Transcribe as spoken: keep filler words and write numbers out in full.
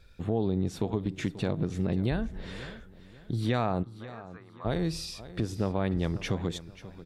волені свого відчуття визнання, я займаюсь пізнаванням чогось